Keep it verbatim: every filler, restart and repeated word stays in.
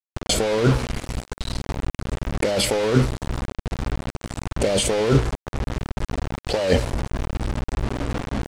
forward, gas forward, gas forward, play.